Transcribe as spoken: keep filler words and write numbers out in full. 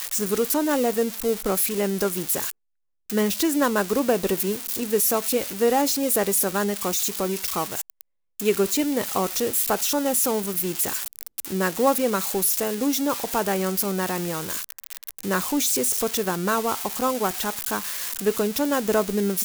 zwrócona lewym półprofilem do widza. Mężczyzna ma grube brwi i wysokie, wyraźnie zarysowane kości policzkowe. Jego ciemne oczy wpatrzone są w widza. Na głowie ma chustę luźno opadającą na ramiona. Na chuście spoczywa mała, okrągła czapka wykończona drobnym